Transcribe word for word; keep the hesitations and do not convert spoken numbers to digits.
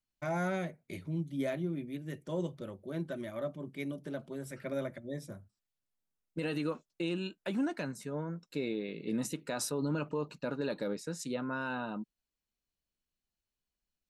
Ah, es un diario vivir de todos, pero cuéntame ahora por qué no te la puedes sacar de la cabeza. Mira, digo, el, hay una canción que en este caso no me la puedo quitar de la cabeza, se llama